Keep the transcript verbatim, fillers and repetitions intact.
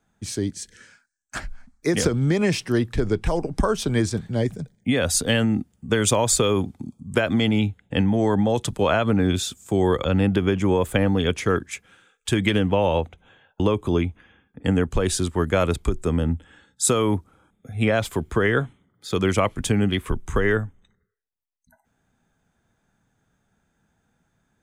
seats. It's yeah. a ministry to the total person, isn't it, Nathan? Yes, and there's also that many and more multiple avenues for an individual, a family, a church to get involved locally in their places where God has put them. And so he asked for prayer, so there's opportunity for prayer.